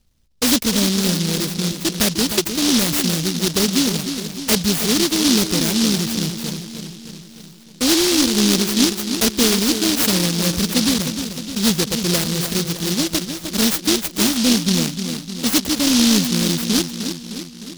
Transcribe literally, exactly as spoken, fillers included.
Выпрямление ресницы по десять на основе гидогела. Обезжириваем натуральные ресницы. Ламинирование ресниц – это элитная салонная процедура. Ее популярность среди клиентов растет с каждым днем. Закрываем нижние ресницы